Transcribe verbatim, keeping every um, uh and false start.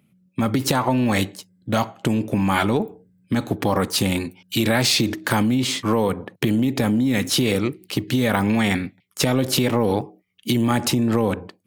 ma bene cako ngwec dok tung kumalo me kupoto ceng i Rashid Kamish Road pi mita mia acel ki pyera angwen calo cito i Martin Road.